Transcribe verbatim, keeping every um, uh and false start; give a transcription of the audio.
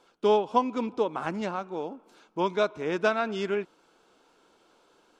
또 헌금도 많이 하고 뭔가 대단한 일을